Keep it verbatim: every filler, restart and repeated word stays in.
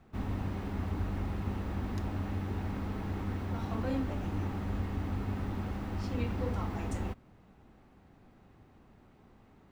แล้วเขาก็ยังเป็นอย่างนี้ชีวิตกูต่อไปจะ